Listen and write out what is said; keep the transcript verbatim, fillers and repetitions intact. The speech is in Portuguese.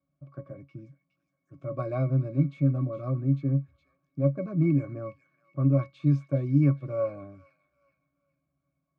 época, cara, que eu trabalhava, ainda nem tinha na moral, nem tinha... Na época da Miller mesmo. Quando o artista ia para